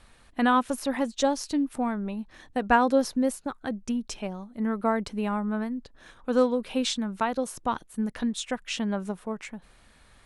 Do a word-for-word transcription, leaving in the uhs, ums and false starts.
An officer has just informed me that Baldos missed not a detail in regard to the armament or the location of vital spots in the construction of the fortress.